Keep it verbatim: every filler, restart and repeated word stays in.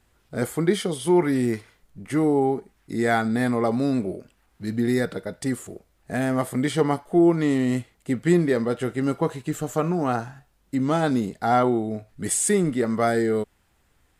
E, fundisho zuri juu ya neno la Mungu, Biblia takatifu. E, mafundisho makuu ni kipindi ambacho kimekuwa kikifafanua imani au misingi ambayo